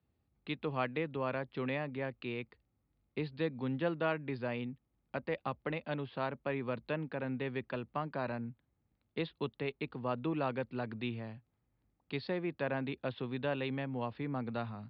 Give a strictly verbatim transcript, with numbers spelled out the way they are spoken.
ਕਿ ਤੁਹਾਡੇ ਦੁਆਰਾ ਚੁਣਿਆ ਗਿਆ ਕੇਕ ਇਸ ਦੇ ਗੁੰਝਲਦਾਰ ਡਿਜ਼ਾਈਨ ਅਤੇ ਆਪਣੇ ਅਨੁਸਾਰ ਪਰਿਵਰਤਨ ਕਰਨ ਦੇ ਵਿਕਲਪਾਂ ਕਾਰਨ ਇਸ ਉੱਤੇ ਇੱਕ ਵਾਧੂ ਲਾਗਤ ਲੱਗਦੀ ਹੈ। ਕਿਸੇ ਵੀ ਤਰ੍ਹਾਂ ਦੀ ਅਸੁਵਿਧਾ ਲਈ ਮੈਂ ਮੁਆਫ਼ੀ ਮੰਗਦਾ ਹਾਂ।